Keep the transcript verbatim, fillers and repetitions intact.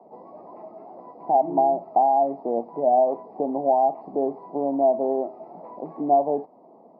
have my eyes ripped out and watch this for another another